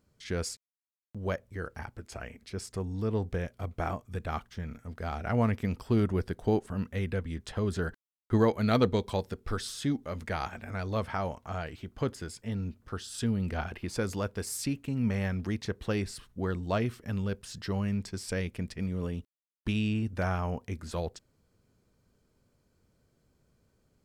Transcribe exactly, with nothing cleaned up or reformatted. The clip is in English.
just whet your appetite just a little bit about the doctrine of God. I want to conclude with a quote from A W Tozer, who wrote another book called The Pursuit of God. And I love how uh, he puts this in pursuing God. He says, let the seeking man reach a place where life and lips join to say continually, be thou exalted.